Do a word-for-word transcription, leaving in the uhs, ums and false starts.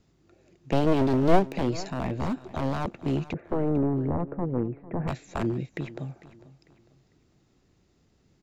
Being in a new place, however, allowed me to find new local ways to have fun with people.